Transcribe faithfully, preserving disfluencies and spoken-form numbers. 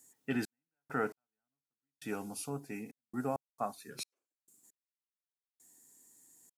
It is named after Ottaviano Fabrizio Mossotti and Rudolf Clausius.